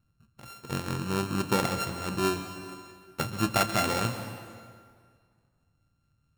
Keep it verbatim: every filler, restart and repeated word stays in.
um novo litoral chamado de Itacaré.